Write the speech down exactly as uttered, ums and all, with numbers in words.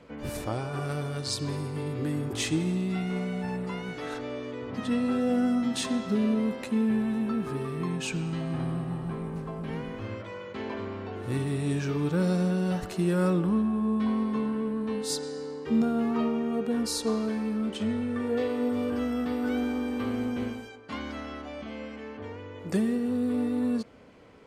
Faz-me mentir diante do que vejo e jurar que a luz não abençoe o dia. Desde